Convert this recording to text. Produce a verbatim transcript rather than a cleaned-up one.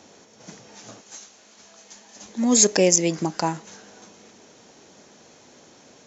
музыка из ведьмака